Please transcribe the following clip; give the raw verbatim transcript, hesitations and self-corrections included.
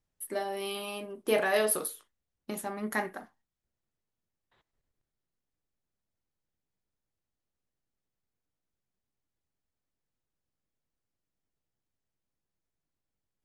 Es la de Tierra de Osos. Esa me encanta.